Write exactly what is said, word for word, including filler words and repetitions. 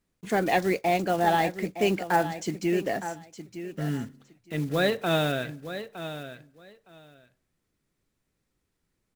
from every angle that I could think of to do this. To do this. Mm. And what? Uh, and what? Uh, what? Uh,